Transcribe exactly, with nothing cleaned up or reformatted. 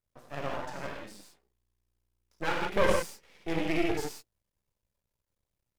at all times. Not because, indeed, this